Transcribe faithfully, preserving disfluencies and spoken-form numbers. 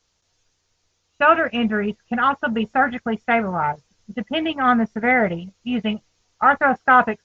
Shoulder injuries can also be surgically stabilized, depending on the severity, using arthroscopic